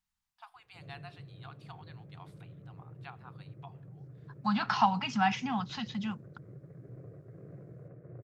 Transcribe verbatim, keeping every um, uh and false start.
它会变干，但是你要挑那种比较肥的嘛，这样它可以保留。我觉得烤我更喜欢吃那种脆脆就。